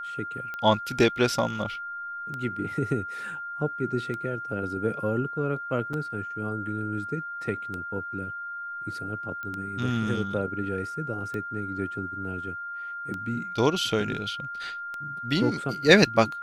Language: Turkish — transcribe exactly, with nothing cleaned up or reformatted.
şeker Antidepresanlar. gibi. Hap ya da şeker tarzı ve ağırlık olarak farkındaysan şu an günümüzde tekno popüler. İnsanlar patlamaya ya da o Hmm, tabiri caizse dans etmeye gidiyor çılgınlarca. E, bir doğru söylüyorsun. Bilm doksan evet bir bak